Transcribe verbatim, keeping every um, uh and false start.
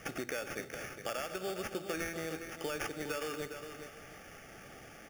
Порадовал выступлением классик внедорожник?